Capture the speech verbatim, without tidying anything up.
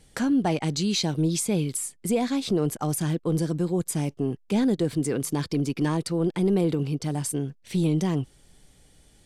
Kommen bei Agi Charmy Sales. Sie erreichen uns außerhalb unserer Bürozeiten. Gerne dürfen Sie uns nach dem Signalton eine Meldung hinterlassen. Vielen Dank.